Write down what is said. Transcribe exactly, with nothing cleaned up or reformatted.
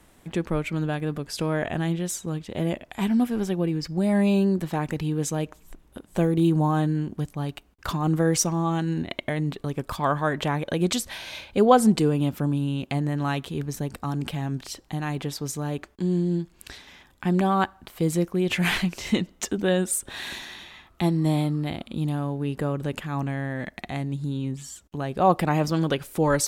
to approach him in the back of the bookstore, and I just looked, and it, I don't know if it was like what he was wearing, the fact that he was like thirty-one with like Converse on and like a Carhartt jacket, like it just, it wasn't doing it for me. And then like he was like unkempt, and I just was like, mm, I'm not physically attracted to this. And then, you know, we go to the counter and he's like, oh, can I have something with like Forrest